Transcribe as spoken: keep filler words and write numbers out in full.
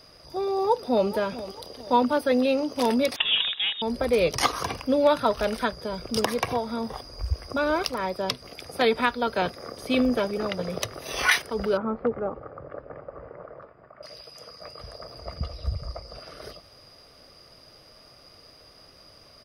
หอมหอมจ้ะหอมผัดสังเงงหอมเห็ดหอมปลาเด็กนัวเข้ากันคักจ้ะเบิ่งเห็ดเพาะเฮามากหลายจ้ะใส่ผักแล้วก็ซิมจ้ะพี่น้องบัดนี้เขาเบื่อเฮาสุกแล้ว